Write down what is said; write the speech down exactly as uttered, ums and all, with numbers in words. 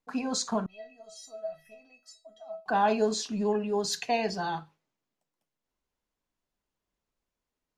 Lucius Cornelius Sulla Felix und auch Gaius Iulius Caesar.